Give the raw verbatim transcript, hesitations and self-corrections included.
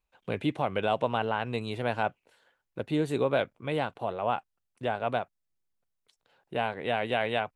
เหมือนพี่ผ่อนไปแล้วประมาณล้านหนึ่งนี้ใช่ไหมครับแล้วพี่รู้สึกว่าแบบไม่อยากผ่อนแล้วอะอยากก็แบบอยากอยากอยากอยาก